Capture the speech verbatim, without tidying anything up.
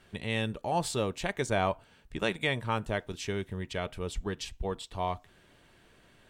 And also, check us out. If you'd like to get in contact with the show, you can reach out to us, Rich Sports Talk.